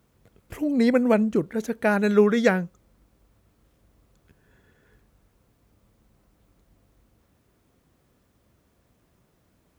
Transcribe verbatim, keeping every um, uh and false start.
พรุ่งนี้มันวันหยุดราชการนั่นรู้หรือยัง